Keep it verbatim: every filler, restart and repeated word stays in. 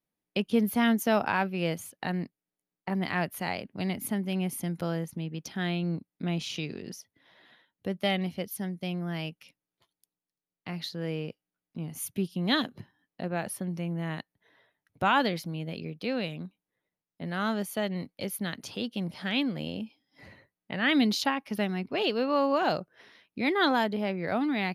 It can sound so obvious on on the outside when it's something as simple as maybe tying my shoes. But then if it's something like actually, you know, speaking up about something that bothers me that you're doing, and all of a sudden it's not taken kindly, and I'm in shock because 'cause I'm like, "Wait, whoa, whoa, whoa. You're not allowed to have your own reaction